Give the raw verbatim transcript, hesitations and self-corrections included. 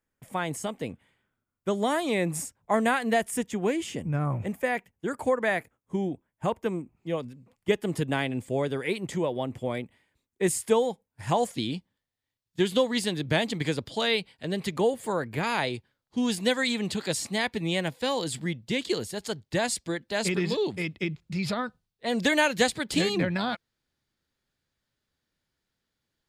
find something. The Lions are not in that situation. No. In fact, their quarterback who helped them, you know, get them to nine and four, they're eight and two at one point, is still healthy. There's no reason to bench him because of play, and then to go for a guy who has never even took a snap in the N F L is ridiculous. That's a desperate, desperate it is, move. It, it, these aren't, and they're not a desperate team. They're, they're not.